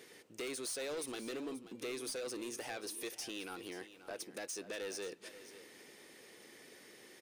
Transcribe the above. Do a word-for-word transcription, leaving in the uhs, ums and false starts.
Days with sales, my minimum days with sales it needs to have is fifteen on here. That's that's it. That is it.